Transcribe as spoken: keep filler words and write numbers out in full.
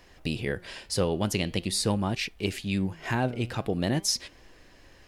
be here. So once again, thank you so much. If you have a couple minutes,